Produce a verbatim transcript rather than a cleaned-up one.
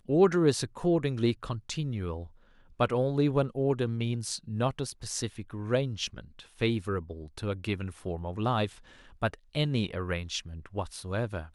Order is accordingly continual, but only when order means not a specific arrangement favorable to a given form of life, but any arrangement whatsoever.